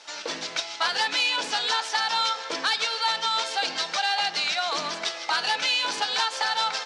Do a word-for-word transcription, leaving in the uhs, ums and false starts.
Padre mío San Lázaro, ayúdanos en nombre de Dios. Padre mío San Lázaro,